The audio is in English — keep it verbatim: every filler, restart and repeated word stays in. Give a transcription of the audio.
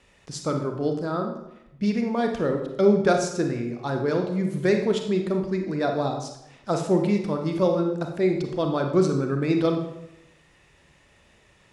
This thunderbolt down, beating my throat, "O destiny," I wailed, "you've vanquished me completely at last." As for Giton, he fell in a faint upon my bosom and remained un...